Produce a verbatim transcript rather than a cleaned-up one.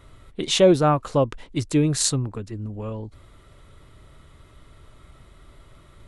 It shows our club is doing some good in the world.